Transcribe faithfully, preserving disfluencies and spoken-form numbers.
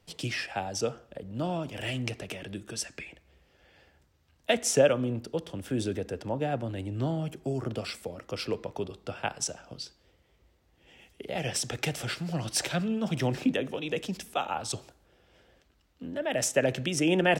egy kis háza, egy nagy, rengeteg erdő közepén. Egyszer, amint otthon főzögetett magában, egy nagy, ordas farkas lopakodott a házához. Ereszd be, kedves malackám, nagyon hideg van idekint, fázom. Nem eresztelek bizén, mert